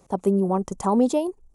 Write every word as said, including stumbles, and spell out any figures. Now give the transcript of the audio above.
Something you want to tell me, Jane?